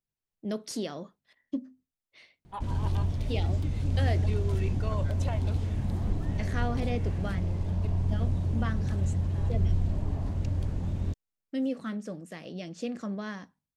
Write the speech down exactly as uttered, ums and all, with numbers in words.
นกเขียว อ่ะอ่ะอ่ะอ่ะเขียวก็ยูริงโกใช่ครับจะเข้าให้ได้ทุกวันแล้วบางคำศัพท์จะแบบไม่มีความสงสัยอย่างเช่นคำว่า